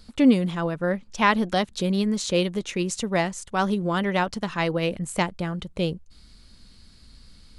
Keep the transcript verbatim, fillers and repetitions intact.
Afternoon, however, Tad had left Jenny in the shade of the trees to rest while he wandered out to the highway and sat down to think.